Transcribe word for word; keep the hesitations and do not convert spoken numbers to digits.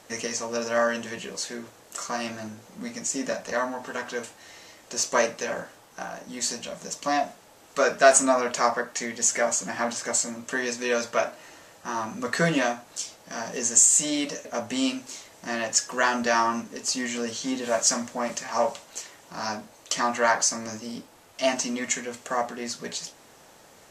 in the case, although there are individuals who claim, and we can see that they are more productive despite their uh, usage of this plant. But that's another topic to discuss, and I have discussed in previous videos. But um, mucuña uh, is a seed, a bean, and it's ground down. It's usually heated at some point to help uh, counteract some of the anti-nutritive properties, which is